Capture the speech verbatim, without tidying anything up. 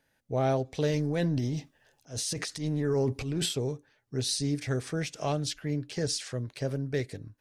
While playing Wendy, a sixteen-year-old Peluso received her first on-screen kiss from Kevin Bacon.